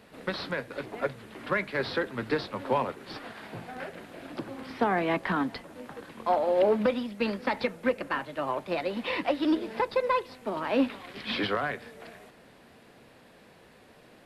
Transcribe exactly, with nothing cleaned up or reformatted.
Miss Smith, a, a drink has certain medicinal qualities. Sorry, I can't. Oh, but he's been such a brick about it all, Terry. Uh, he's such a nice boy. She's right.